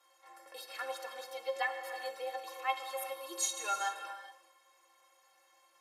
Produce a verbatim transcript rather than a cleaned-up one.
Ich kann mich doch nicht in Gedanken verlieren, während ich feindliches Gebiet stürme.